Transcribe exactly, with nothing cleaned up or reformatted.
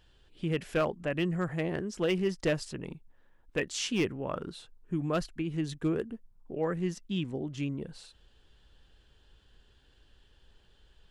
He had felt that in her hands lay his destiny, that she it was who must be his good or his evil genius.